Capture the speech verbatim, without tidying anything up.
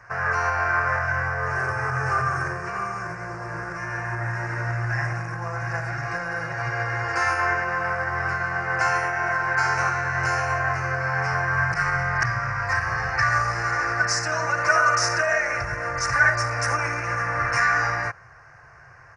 Still the dark stain spreads between